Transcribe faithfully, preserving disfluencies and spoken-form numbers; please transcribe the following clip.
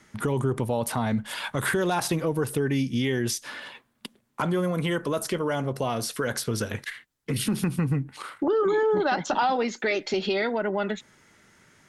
girl group of all time, a career lasting over thirty years. I'm the only one here, but let's give a round of applause for Expose. Woo woo! That's always great to hear. What a wonderful